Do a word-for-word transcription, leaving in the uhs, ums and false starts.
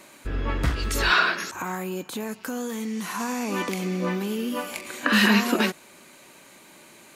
It sucks. Are you Jekyll and hiding me?